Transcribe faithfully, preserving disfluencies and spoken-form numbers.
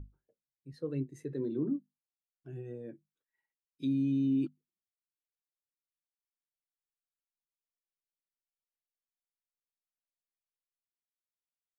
ISO veintisiete mil uno. Eh, y